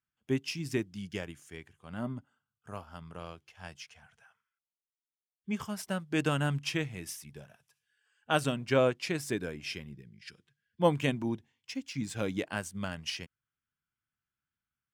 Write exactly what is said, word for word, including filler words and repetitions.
به چیز دیگری فکر کنم راهم را کج کردم. میخواستم بدانم چه حسی دارد. از آنجا چه صدایی شنیده میشد. ممکن بود چه چیزهایی از من شنید.